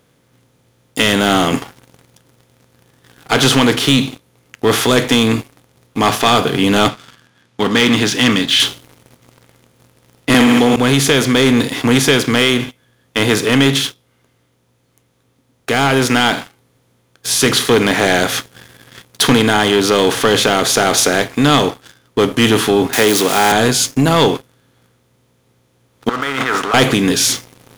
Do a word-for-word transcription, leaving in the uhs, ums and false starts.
And um, I just want to keep reflecting my Father, you know. We're made in his image. And when, when he says made in, when he says made in his image, God is not six foot and a half, twenty-nine years old, fresh out of South Sac. No. With beautiful hazel eyes. No. We're made in his likeness.